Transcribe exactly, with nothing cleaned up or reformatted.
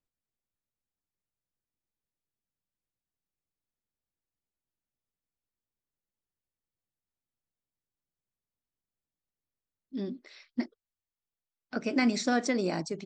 嗯，那 OK，那你说到这里啊，就比